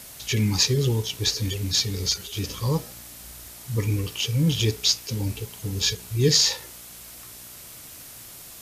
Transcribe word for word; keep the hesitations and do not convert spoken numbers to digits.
жиырма сегіз, отыз бестен жиырма сегіз алсақ жеті қалады. бір нөл түсіреміз, жетпісті он төртке бөлсек бес.